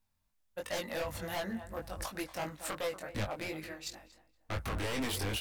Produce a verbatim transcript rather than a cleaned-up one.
Met één euro van hen wordt dat gebied dan verbeterd qua ja. biodiversiteit. Maar het probleem is dus